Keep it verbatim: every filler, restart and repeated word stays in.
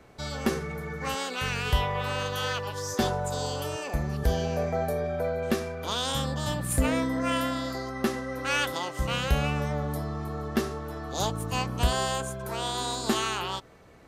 It's the best way.